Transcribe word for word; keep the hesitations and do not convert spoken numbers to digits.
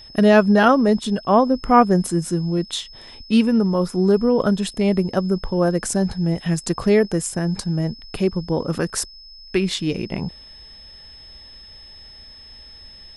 And I have now mentioned all the provinces in which even the most liberal understanding of the poetic sentiment has declared this sentiment capable of expatiating.